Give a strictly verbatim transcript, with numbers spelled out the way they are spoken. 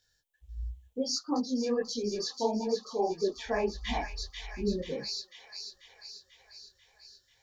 This continuity was formerly called the Trade Pact universe.